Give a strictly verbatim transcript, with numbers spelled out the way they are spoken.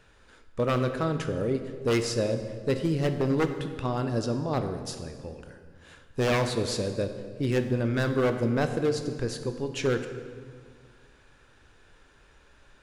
But on the contrary, they said that he had been looked upon as a moderate slaveholder. They also said that he had been a member of the Methodist Episcopal Church